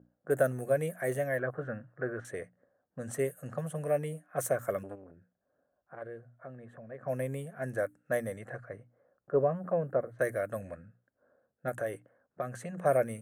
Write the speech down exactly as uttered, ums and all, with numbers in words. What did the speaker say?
गोदान मुगानि आइजें आइलाफोरजों लोगोसे मोनसे ओंखाम संग्रानि आसा खालामदोंमोन आरो आंनि संनाय खावनायनि आनजाद नायनायनि थाखाय गोबां काउन्टार जायगा दंमोन। नाथाय बांसिन भारानि